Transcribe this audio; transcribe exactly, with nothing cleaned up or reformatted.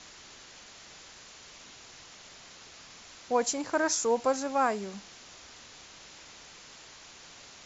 очень хорошо поживаю